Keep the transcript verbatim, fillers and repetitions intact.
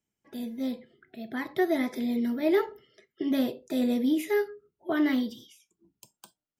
Del reparto de la telenovela de Televisa Juana Iris.